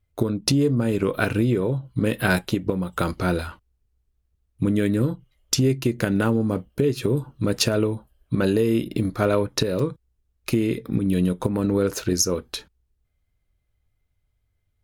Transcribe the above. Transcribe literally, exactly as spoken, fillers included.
kun tye mairo aryo me a ki boma Kampala. Munyonyo tye ki kanamo mabeco machalo Malay Impala Hotel ki Munyonyo Commonwealth Resort.